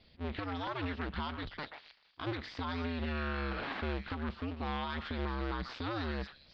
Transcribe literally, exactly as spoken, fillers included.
We cover a lot of different topics, but I'm excited uh, to cover football. Actually, my, my son is